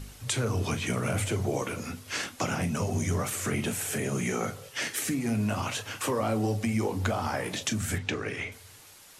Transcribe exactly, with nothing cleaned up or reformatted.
Tell what you're after, Warden, but I know you're afraid of failure. Fear not, for I will be your guide to victory.